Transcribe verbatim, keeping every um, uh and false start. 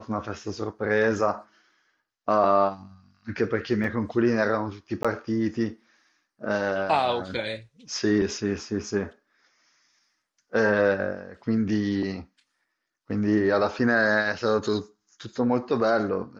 una festa sorpresa, eh, anche perché i miei conculini erano tutti partiti. Ah, ok. Eh, sì, sì, sì, sì. Eh, quindi, quindi alla fine è stato tu- tutto molto bello.